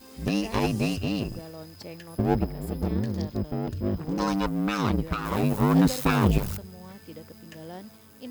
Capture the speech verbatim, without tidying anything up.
D A D E juga lonceng notifikasinya terlebih dahulu. Semua tidak ketinggalan